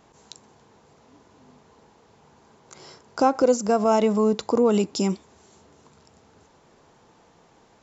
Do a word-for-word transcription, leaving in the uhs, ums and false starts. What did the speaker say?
как разговаривают кролики